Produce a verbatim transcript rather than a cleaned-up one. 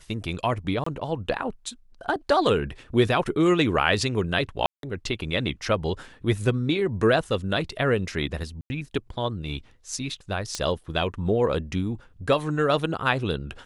thinking art beyond all doubt a dullard, without early rising or night walking or taking any trouble, with the mere breath of knight-errantry that has breathed upon thee, seest thyself without more ado governor of an island,